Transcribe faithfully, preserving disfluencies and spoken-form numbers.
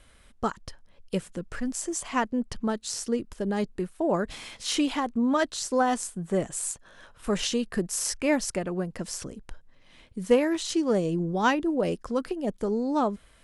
But if the princess hadn't much sleep the night before, she had much less this, for she could scarce get a wink of sleep. There she lay wide awake, looking at the love